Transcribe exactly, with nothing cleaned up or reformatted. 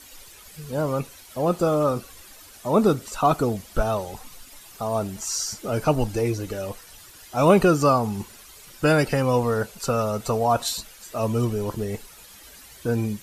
Yeah, man. I went to I went to Taco Bell on a couple days ago. I went because um Bennett came over to to watch a movie with me. Then